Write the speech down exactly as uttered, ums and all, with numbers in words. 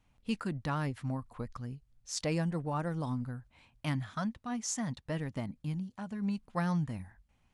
He could dive more quickly, stay underwater longer, and hunt by scent better than any other meat ground there.